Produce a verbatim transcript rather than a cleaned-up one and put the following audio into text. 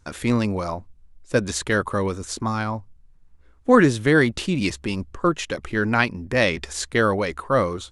feeling well," said the Scarecrow with a smile, "for it is very tedious being perched up here night and day to scare away crows."